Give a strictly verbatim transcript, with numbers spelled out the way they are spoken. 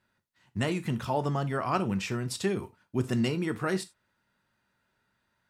Now you can call them on your auto insurance too with the Name Your Price.